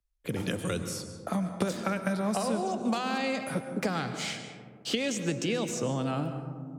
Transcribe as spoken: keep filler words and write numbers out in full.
Any difference? Um, but I, I'd also... Oh my gosh. Here's the deal, Solana.